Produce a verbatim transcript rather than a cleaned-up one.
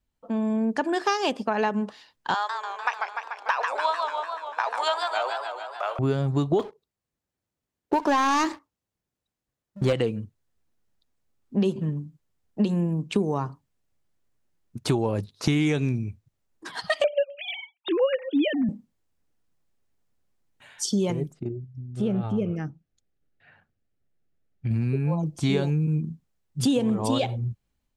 Ừm, các nước khác ấy thì gọi là, ờm, mạnh bạo vương, bạo vương á. Vương vương quốc. Quốc gia. Gia đình. Đình, đình chùa. Chùa chiêng. Chúa chiên. Chiên. Chiên tiền à? Ừm, chiêng. Chiên chiên.